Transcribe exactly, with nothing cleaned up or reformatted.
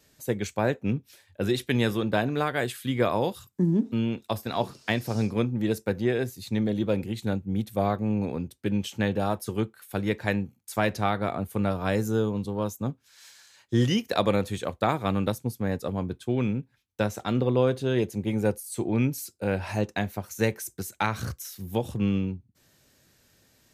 sehr gespalten. Also ich bin ja so in deinem Lager, ich fliege auch. Mhm. Aus den auch einfachen Gründen, wie das bei dir ist. Ich nehme mir lieber in Griechenland einen Mietwagen und bin schnell da, zurück, verliere keine zwei Tage von der Reise und sowas. Ne? Liegt aber natürlich auch daran, und das muss man jetzt auch mal betonen, dass andere Leute jetzt im Gegensatz zu uns äh, halt einfach sechs bis acht Wochen